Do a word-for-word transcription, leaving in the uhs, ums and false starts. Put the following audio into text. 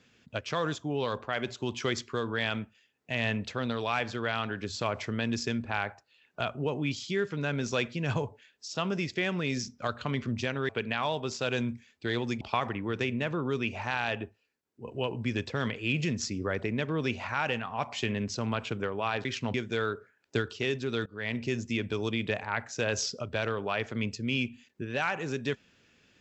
a charter school or a private school choice program and turned their lives around or just saw a tremendous impact. Uh, what we hear from them is like, you know, some of these families are coming from generations, but now all of a sudden they're able to get poverty where they never really had what, what would be the term agency, right? They never really had an option in so much of their lives. Give their their kids or their grandkids the ability to access a better life. I mean, to me, that is a different